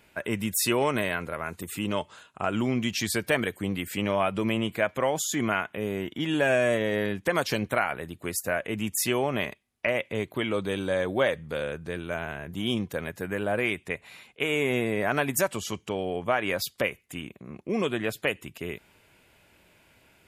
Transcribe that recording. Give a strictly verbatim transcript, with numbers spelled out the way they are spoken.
edizione andrà avanti fino all'undici settembre, quindi fino a domenica prossima. Eh, il, eh, il tema centrale di questa edizione è, è quello del web, del, di internet, della rete, e analizzato sotto vari aspetti. Uno degli aspetti che